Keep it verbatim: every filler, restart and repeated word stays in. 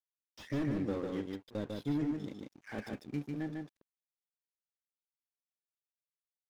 Can believe that human beings had to be infinite